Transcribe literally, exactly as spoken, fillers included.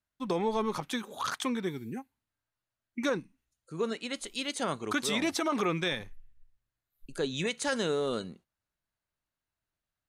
또 넘어가면 갑자기 확 전개되거든요. 그러니까 그거는 일 회차 일 회차만 그렇고요. 그렇지 일 회차만 그런데. 그러니까 이 회차는